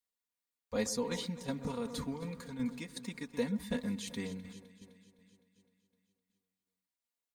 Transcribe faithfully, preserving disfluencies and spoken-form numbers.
Bei solchen Temperaturen können giftige Dämpfe entstehen.